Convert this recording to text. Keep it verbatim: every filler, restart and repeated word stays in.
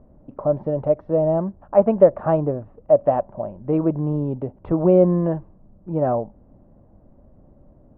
Clemson and Texas A and M, I think they're kind of at that point. They would need to win, you know,